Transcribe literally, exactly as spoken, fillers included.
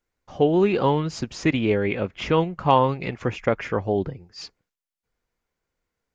Wholly owned subsidiary of Cheung Kong Infrastructure Holdings.